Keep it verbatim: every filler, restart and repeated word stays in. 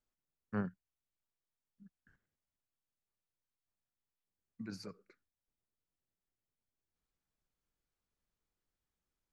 مم. بالظبط.